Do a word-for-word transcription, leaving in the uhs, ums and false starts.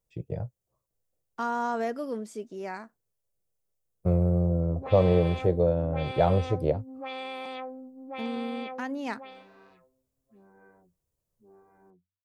음식이야? 아, 외국 음식이야. 음, 그럼 이 음식은 양식이야? 음, 아니야.